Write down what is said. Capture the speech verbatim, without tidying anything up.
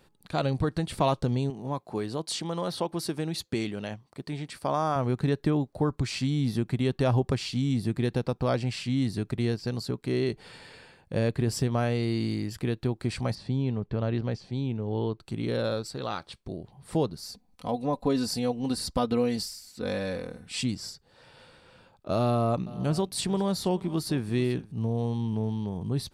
Cara, é importante falar também uma coisa. Autoestima não é só o que você vê no espelho, né? Porque tem gente que fala, ah, eu queria ter o corpo X, eu queria ter a roupa X, eu queria ter a tatuagem X, eu queria ser não sei o quê, é, eu queria ser mais... queria ter o queixo mais fino, ter o nariz mais fino, ou queria, sei lá, tipo, foda-se. Alguma coisa assim, algum desses padrões é, X. Uh, mas a autoestima não é só o que você vê no, no, no, no espelho.